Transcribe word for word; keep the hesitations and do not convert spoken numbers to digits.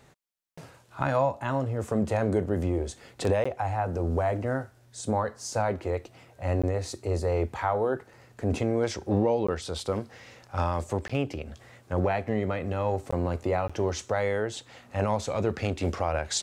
Hi all, Alan here from Damn Good Reviews. Today I have the Wagner Smart Sidekick, and this is a powered continuous roller system uh, for painting. Now Wagner you might know from like the outdoor sprayers and also other painting products.